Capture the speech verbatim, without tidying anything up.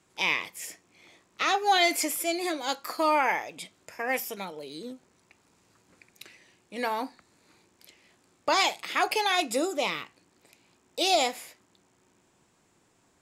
at. I wanted to send him a card personally, you know, but how can I do that if